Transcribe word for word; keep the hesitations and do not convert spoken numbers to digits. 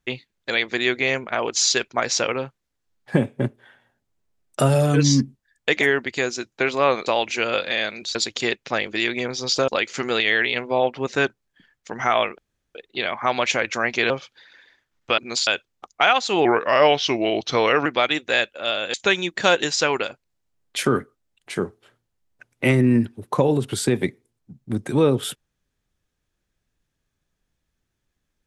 in a video game, I would sip my soda. Just Um, figure because it, there's a lot of nostalgia and as a kid playing video games and stuff, like familiarity involved with it from how, you know, how much I drank it of. But instead, I also will, I also will tell everybody that uh, the thing you cut is soda. true, true. And with Cola specific, with well,